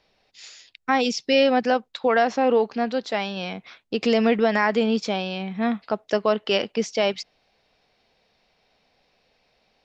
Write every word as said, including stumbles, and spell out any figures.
हाँ, इस पे मतलब थोड़ा सा रोकना तो चाहिए। एक लिमिट बना देनी चाहिए, हाँ, कब तक और कै- किस टाइप से।